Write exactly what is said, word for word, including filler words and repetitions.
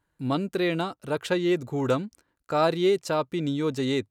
ಮಂತ್ರೇಣ ರಕ್ಷಯೇದ್ಗೂಢಂ ಕಾರ್ಯೇ ಚಾಪಿ ನಿಯೋಜಯೇತ್।